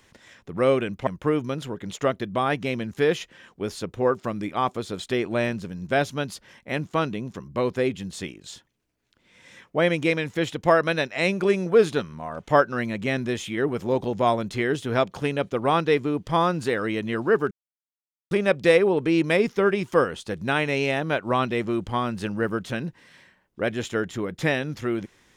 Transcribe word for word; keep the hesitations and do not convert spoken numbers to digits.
The road and park improvements were constructed by Game and Fish with support from the Office of State Lands and Investments and funding from both agencies. Wyoming Game and Fish Department and Angling Wisdom are partnering again this year with local volunteers to help clean up the Rendezvous Ponds area near River. Cleanup Day will be May thirty-first at nine a.m. at Rendezvous Ponds in Riverton. Register to attend through the